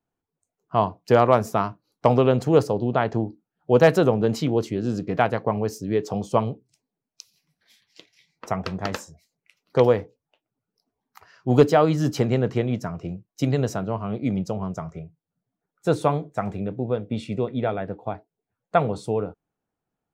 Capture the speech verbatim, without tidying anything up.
好、哦、就要乱杀，懂的人出了守株待兔。我在这种人气我取的日子给大家光辉十月从双涨停开始，各位五个交易日前天的天律涨停，今天的散装航运、裕民、中航涨停，这双涨停的部分比许多意料来得快。但我说了，